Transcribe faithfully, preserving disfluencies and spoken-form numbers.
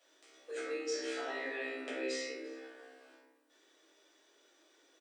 With wings of fire I embrace you.